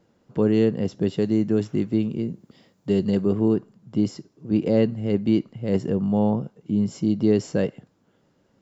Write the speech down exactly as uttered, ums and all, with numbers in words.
Singaporean especially those living in the neighbourhood this weekend habit has a more insidious side